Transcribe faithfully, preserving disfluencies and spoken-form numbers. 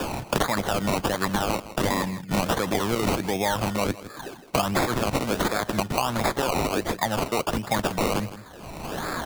twenty-five minutes every night, um, you know, it'll be a really, really good long night. Um, the first half of the second, finally still, like, almost fourteen points a game.